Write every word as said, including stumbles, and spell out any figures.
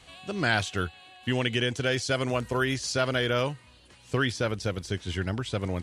the master. If you want to get in today, seven one three, seven eight zero, three seven seven six is your number, seven one